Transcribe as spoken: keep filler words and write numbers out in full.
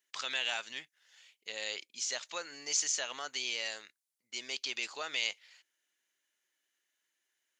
Première Avenue. Euh, ils servent pas nécessairement des, euh, des mets québécois, mais